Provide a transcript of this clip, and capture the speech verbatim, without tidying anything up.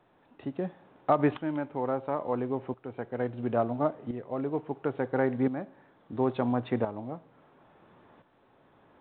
ठीक है। अब इसमें मैं थोड़ा सा ओलिगोफ्रुक्टोसैकेराइड्स भी डालूंगा। ये ओलिगोफ्रुक्टोसैकेराइड भी मैं दो चम्मच ही डालूंगा।